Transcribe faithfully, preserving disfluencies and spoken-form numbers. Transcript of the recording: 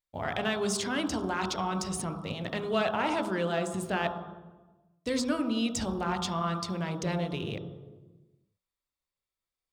more. And I was trying to latch on to something. And what I have realized is that there's no need to latch on to an identity.